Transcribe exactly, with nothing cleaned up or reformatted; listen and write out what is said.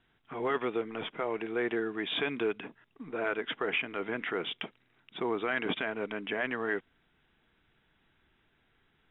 However, the municipality later rescinded that expression of interest. So as I understand it, in January of